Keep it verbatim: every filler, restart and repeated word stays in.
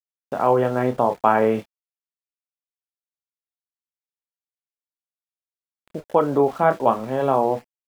จะเอายังไงต่อไปทุกคนดูคาดหวังให้เรา